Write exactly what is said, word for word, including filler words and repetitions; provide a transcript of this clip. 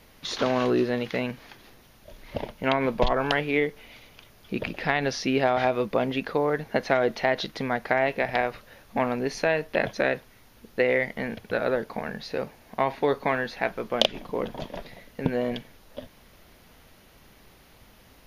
Just don't want to lose anything. And on the bottom right here, you can kind of see how I have a bungee cord. That's how I attach it to my kayak. I have one on this side, that side, there, and the other corner. So all four corners have a bungee cord. And then